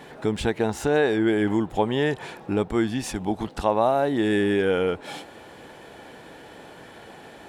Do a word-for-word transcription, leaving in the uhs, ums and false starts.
Comme chacun sait, et vous le premier, la poésie c'est beaucoup de travail et... Euh,